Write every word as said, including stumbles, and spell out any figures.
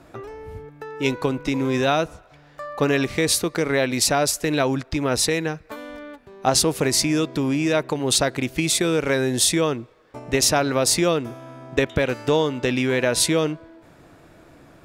y en continuidad con el gesto que realizaste en la última cena, has ofrecido tu vida como sacrificio de redención, de salvación, de perdón, de liberación,